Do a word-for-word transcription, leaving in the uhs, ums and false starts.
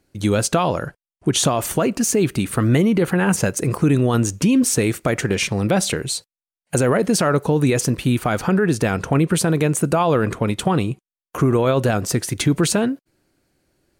the U S dollar, which saw a flight to safety from many different assets, including ones deemed safe by traditional investors. As I write this article, the S and P five hundred is down twenty percent against the dollar in twenty twenty, crude oil down sixty-two percent,